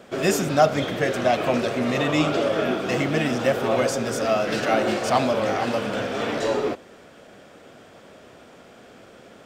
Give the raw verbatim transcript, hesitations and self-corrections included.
This is nothing compared to back home. The humidity, the humidity is definitely worse than this uh, the dry heat. So I'm loving it. I'm loving it.